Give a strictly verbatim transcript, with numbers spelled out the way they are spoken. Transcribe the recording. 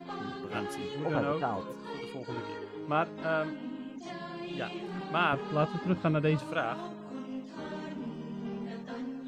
brand zien. Hoe dan ook, voor de volgende keer. Maar, um, ja. Maar laten we teruggaan naar deze vraag.